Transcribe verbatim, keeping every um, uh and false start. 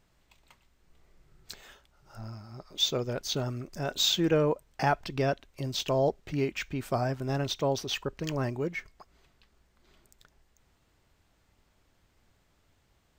Uh, so that's um, uh, sudo apt-get install P H P five, and that installs the scripting language.